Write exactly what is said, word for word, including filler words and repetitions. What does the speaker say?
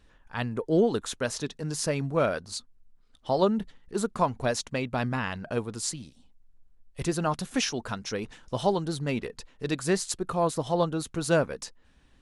and all expressed it in the same words. Holland is a conquest made by man over the sea. It is an artificial country. The Hollanders made it. It exists because the Hollanders preserve it.